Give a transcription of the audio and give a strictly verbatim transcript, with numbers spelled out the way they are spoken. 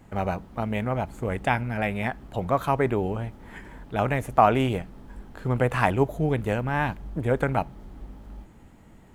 มาแบบมาเม้นว่าแบบสวยจังอะไรเงี้ยผมก็เข้าไปดูแล้วในสตอรี่อ่ะคือมันไปถ่ายรูปคู่กันเยอะมากเยอะจนแบบ